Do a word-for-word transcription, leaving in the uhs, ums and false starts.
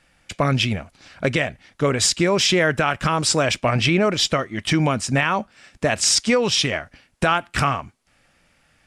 Bongino. Again, go to Skillshare.com slash Bongino to start your two months now. That's Skillshare dot com.